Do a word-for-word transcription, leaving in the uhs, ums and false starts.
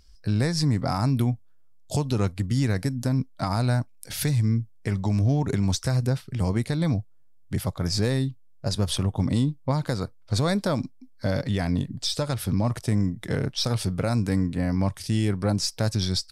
لازم يبقى عنده قدرة كبيرة جدا على فهم الجمهور المستهدف اللي هو بيكلمه، بيفكر ازاي، اسباب سلوكهم ايه، وهكذا. فسواء انت يعني بتشتغل في الماركتينج، بتشتغل في البراندنج، يعني ماركتير، براند ستراتيجيست،